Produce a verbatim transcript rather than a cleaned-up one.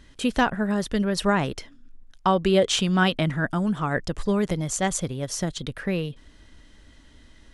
She thought her husband was right, albeit she might in her own heart deplore the necessity of such a decree.